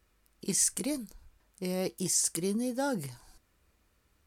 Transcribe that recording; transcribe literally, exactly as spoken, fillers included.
Iskrin. Det er Iskrin i dag.